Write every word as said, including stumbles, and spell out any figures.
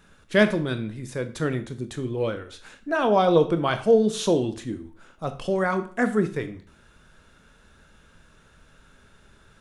"Gentlemen," he said, turning to the two lawyers, "now I'll open my whole soul to you. I'll pour out everything.